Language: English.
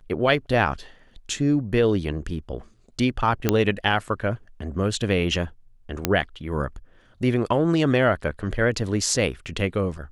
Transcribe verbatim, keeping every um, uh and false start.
It wiped out two billion people, depopulated Africa and most of Asia, and wrecked Europe, leaving only America comparatively safe to take over.